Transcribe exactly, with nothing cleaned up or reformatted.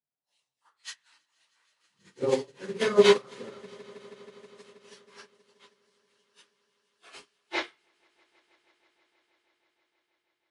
So, there we go.